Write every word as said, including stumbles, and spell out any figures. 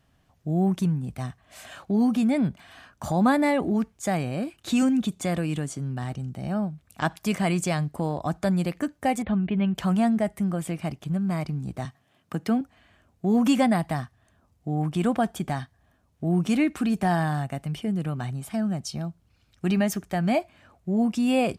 오기입니다. 오기는 거만할 오자에 기운 기자로 이뤄진 말인데요. 앞뒤 가리지 않고 어떤 일에 끝까지 덤비는 경향 같은 것을 가리키는 말입니다. 보통 오기가 나다, 오기로 버티다, 오기를 부리다 같은 표현으로 많이 사용하지요. 우리말 속담에 오기에